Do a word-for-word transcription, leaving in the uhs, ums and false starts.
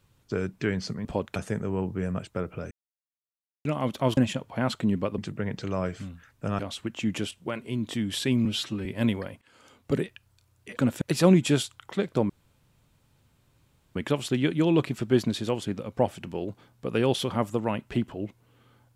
uh, doing something pod, I think the world will be a much better place. You know, I was, I was finish up by asking you about the to bring it to life, mm. then I, which you just went into seamlessly anyway. But it, it gonna, it's only just clicked on me because obviously you're, you're looking for businesses, obviously that are profitable, but they also have the right people.